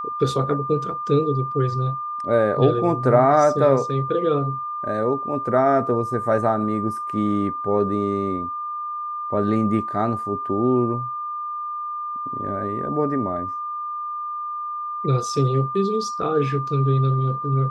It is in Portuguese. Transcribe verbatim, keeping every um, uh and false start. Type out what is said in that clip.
o pessoal acaba contratando depois, né? É, ou É, contrata, sem, sem empregado. é, ou contrata, você faz amigos que podem, podem lhe indicar no futuro. E aí é bom demais. Assim, eu fiz um estágio também na minha primeira